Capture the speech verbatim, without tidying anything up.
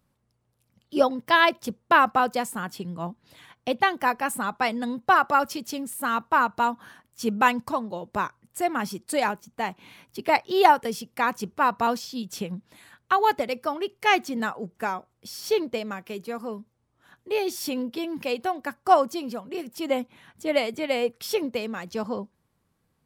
用加一百包才三千五，会当加到三百，两百包七千，三百包一万空五百，这嘛是最后一代。即个以后就是加一百包四千。啊，我伫咧讲，你钙质若有够，性地嘛加足好，你的神经系统甲够正常，你即、这个、即、这个、即、这个性地嘛足好。